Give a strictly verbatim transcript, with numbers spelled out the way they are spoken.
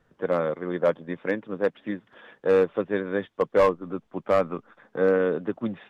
terá realidades diferentes, mas é preciso uh, fazer este papel de deputado uh, de conhecer